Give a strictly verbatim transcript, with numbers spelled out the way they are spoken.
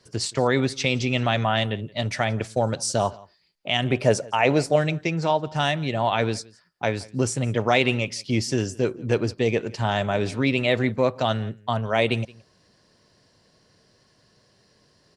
The story was changing in my mind and, and trying to form itself. And because I was learning things all the time, you know, I was, I was listening to writing excuses that, that was big at the time. I was reading every book on, on writing.